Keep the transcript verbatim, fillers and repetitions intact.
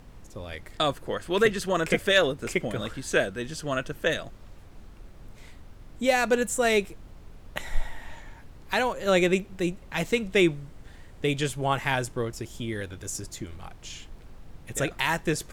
to like. Of course. Well, kick, they just want it kick, to fail at this point, like you said. They just want it to fail. Yeah, but it's like, I don't like. They, they I think they, they just want Hasbro to hear that this is too much. It's yeah. like at this